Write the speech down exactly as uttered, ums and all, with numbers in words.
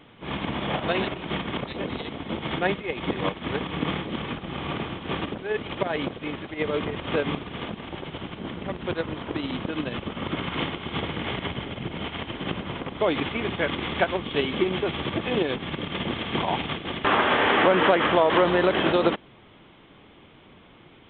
ninety-eight it was, wasn't it? thirty-five seems to be about its um, comfortable speed, doesn't it? Oh, you can see the kettle shaking, doesn't it? Oh. One side clobber and it looks as though the